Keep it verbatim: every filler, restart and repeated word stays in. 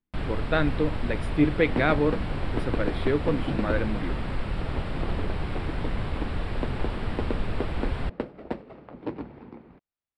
Por tanto, la estirpe Gabor desapareció cuando su madre murió.